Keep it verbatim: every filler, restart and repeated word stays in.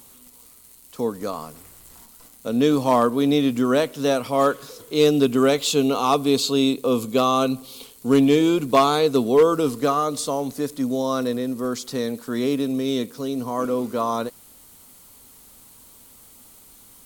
toward God. A new heart. We need to direct that heart in the direction, obviously, of God, renewed by the Word of God. Psalm fifty-one and in verse ten, create in me a clean heart, O God.